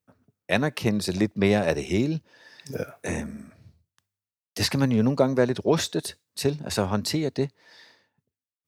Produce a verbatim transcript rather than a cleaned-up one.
anerkendelse, lidt mere af det hele. Ja. Øhm, det skal man jo nogle gange være lidt rustet til, altså håndtere det.